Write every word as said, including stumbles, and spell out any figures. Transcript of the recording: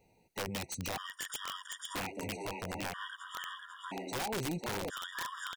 their next job at any point in the day. So that was equal